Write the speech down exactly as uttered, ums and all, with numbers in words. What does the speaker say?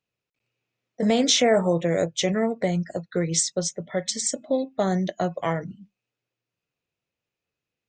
The main shareholder of General Bank of Greece was the Participial Fund of Army.